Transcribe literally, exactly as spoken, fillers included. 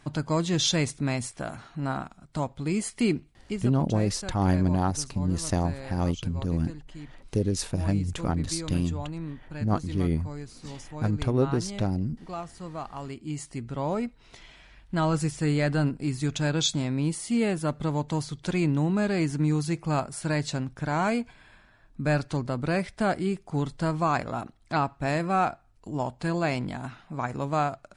Također šest mesta na top listi. Do not waste time in asking yourself how he can do it. That is for him to understand, not you. Until it is done, glasova, ali isti broj. Nalazi se jedan iz jučerašnje emisije, zapravo to su tri numere iz mjuzikla Srećan kraj, Bertolda Brehta i Kurta Weila, a peva Lotte Lenya, Weilova